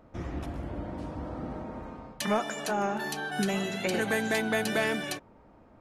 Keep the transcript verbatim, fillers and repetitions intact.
Rockstar made it. Bang, bang, bang, bang.